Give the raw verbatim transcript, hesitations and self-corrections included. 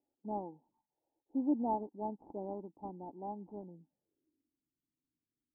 No, he would not at once set out upon that long journey.